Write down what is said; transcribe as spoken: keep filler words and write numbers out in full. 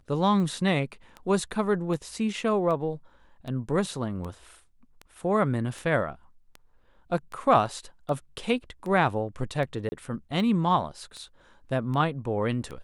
The long snake was covered with seashell rubble and bristling with foraminifera. A crust of caked gravel protected it from any mollusks that might bore into it.